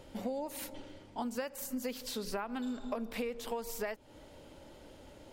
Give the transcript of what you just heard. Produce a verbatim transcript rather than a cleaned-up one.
Hof und setzten sich zusammen, und Petrus setzte